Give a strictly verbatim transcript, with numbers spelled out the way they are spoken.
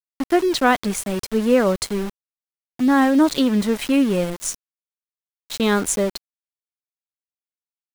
I couldn't rightly say to a year or two. No, not even to a few years, she answered.